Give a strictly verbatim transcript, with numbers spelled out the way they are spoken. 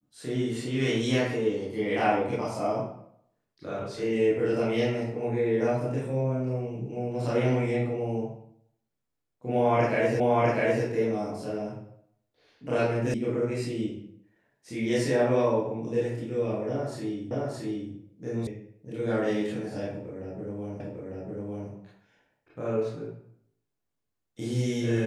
Sí, sí veía que, que era algo que pasaba, Claro, sí. eh, pero también es como que era bastante joven, no, no, no sabía muy bien cómo, cómo abarcar ese tema. O sea, realmente yo creo que si, si viese algo como del estilo ahora, sí, sí, de lo que habré hecho en esa época, ¿verdad? Pero bueno, pero bueno. Claro, sí. Y